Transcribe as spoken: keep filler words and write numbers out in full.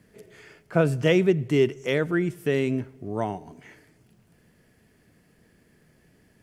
Because David did everything wrong.